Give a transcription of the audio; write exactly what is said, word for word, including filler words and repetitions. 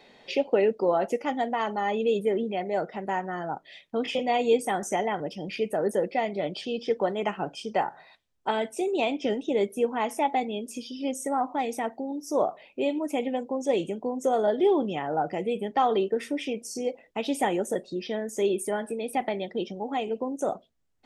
是回国去看看爸妈，因为已经有一年没有看爸妈了。同时呢，也想选两个城市走一走、转转，吃一吃国内的好吃的。呃，今年整体的计划，下半年其实是希望换一下工作，因为目前这份工作已经工作了六年了，感觉已经到了一个舒适区，还是想有所提升，所以希望今年下半年可以成功换一个工作。